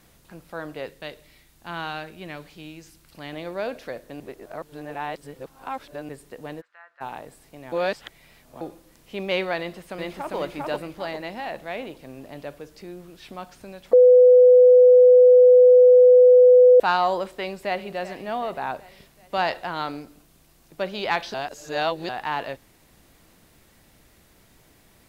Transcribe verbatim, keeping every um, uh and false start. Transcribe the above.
confirmed it, but uh, you know, he's planning a road trip, and when his dad dies, you know, well, he may run into some into trouble if he doesn't plan ahead, right? He can end up with two schmucks in the truck, foul of things that he doesn't know about, but um, but he actually uh, at a